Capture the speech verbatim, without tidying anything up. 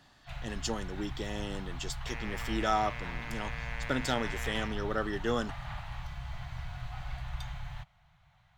and enjoying the weekend and just kicking your feet up and, you know, spending time with your family or whatever you're doing.